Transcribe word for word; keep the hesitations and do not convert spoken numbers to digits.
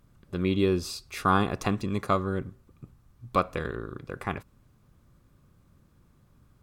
The media's trying, attempting to cover it, but they're they're kind of